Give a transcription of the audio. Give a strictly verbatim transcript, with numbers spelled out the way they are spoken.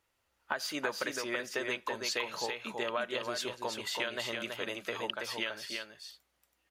Ha sido, ha sido presidente, presidente del Consejo, de Consejo y de varias de sus comisiones en diferentes ocasiones.